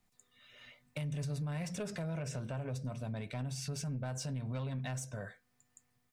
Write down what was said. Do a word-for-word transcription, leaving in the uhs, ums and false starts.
Entre sus maestros cabe resaltar a los norteamericanos Susan Batson y William Esper.